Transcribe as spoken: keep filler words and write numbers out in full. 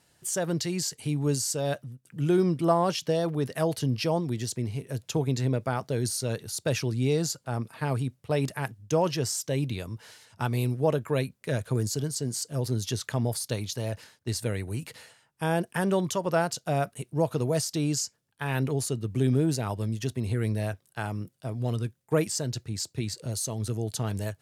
seventies, he was uh, loomed large there with Elton John. We've just been hi- uh, talking to him about those uh, special years, um, how he played at Dodger Stadium. I mean, what a great uh, coincidence, since Elton's just come off stage there this very week. And and on top of that, uh, Rock of the Westies, and also the Blue Moose album. You've just been hearing there, um, uh, one of the great centerpiece piece uh, songs of all time there,